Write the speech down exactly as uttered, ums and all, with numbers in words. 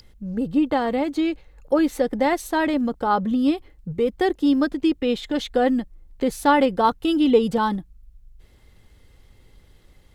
मिगी डर ऐ जे होई सकदा ऐ साढ़े मकाबलियें बेह्तर कीमत दी पेशकश करन ते साढ़े गाह्कें गी लेई जान।